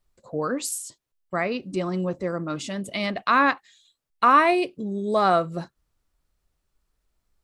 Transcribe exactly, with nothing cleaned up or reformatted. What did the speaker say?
course, right? Dealing with their emotions. And I, I love